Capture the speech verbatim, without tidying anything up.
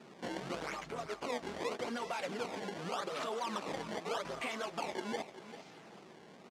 But my brother cool, ain't nobody know. So I'm a brother, can't nobody know.